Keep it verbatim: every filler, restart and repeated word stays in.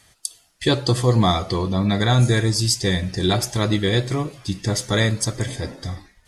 Piatto formato da una grande e resistente lastra di vetro di trasparenza perfetta.